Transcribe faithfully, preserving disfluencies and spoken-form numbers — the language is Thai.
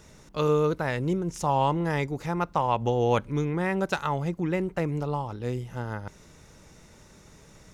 เออแต่นี่มันซ้อมไงกูแค่มาต่อบทมึงแม่งก็จะเอาให้กูเล่นเต็มตลอดเลยฮะ